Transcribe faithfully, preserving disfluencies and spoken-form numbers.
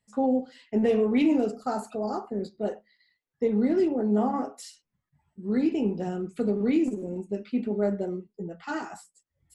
school, and they were reading those classical authors, but they really were not reading them for the reasons that people read them in the past.